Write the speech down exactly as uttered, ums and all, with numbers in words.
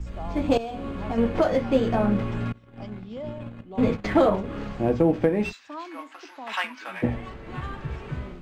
to here, and we put the seat on. And it's tall. That's all finished. Paint on it.